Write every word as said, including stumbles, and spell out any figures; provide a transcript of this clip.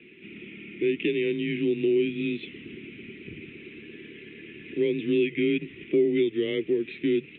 Make any unusual noises. Runs really good. Four-wheel drive works good.